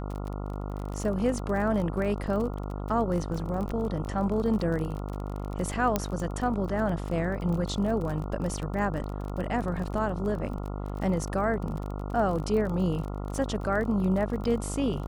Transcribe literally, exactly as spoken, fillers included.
So his brown and gray coat always was rumpled and tumbled and dirty. His house was a tumble-down affair in which no one but Mister Rabbit would ever have thought of living. And his garden, oh dear me, such a garden you never did see.